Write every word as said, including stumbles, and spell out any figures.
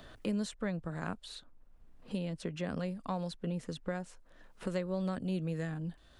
"In the spring, perhaps," he answered gently, almost beneath his breath, "for they will not need me then."